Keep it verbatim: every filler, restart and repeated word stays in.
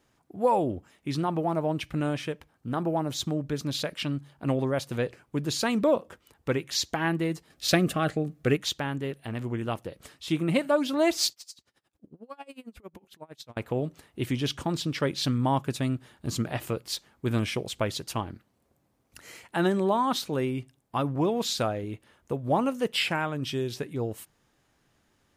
Whoa, he's number one of entrepreneurship, number one of small business section, and all the rest of it with the same book, but expanded, same title, but expanded, and everybody loved it. So you can hit those lists way into a book's life cycle if you just concentrate some marketing and some efforts within a short space of time. And then lastly, I will say that one of the challenges that you'll